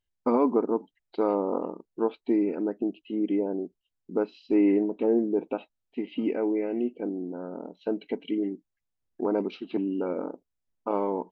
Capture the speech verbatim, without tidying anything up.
اه جربت، آه، رحت أماكن كتير يعني. بس المكان اللي ارتحت فيه أوي يعني كان آه، سانت كاترين. وأنا بشوف ال اه